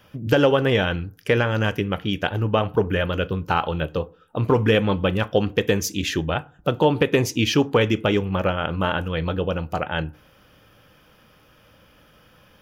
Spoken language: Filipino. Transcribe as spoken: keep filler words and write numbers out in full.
dalawa na yan, kailangan natin makita ano ba ang problema na itong tao na to. Ang problema ba niya, competence issue ba? Pag competence issue, pwede pa yung mara, ma, ano, eh, magawa ng paraan.